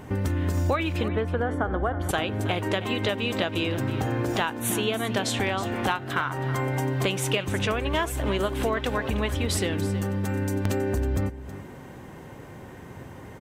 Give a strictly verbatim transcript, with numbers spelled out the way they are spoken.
Or you can visit us on the website at w w w dot c m industrial dot com. Thanks again for joining us, and we look forward to working with you soon.